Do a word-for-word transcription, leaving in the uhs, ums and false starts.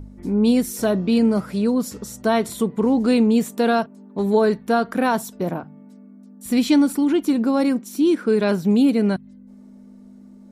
Мисс Сабина Хьюз стать супругой мистера Вольта Краспера. Священнослужитель говорил тихо и размеренно.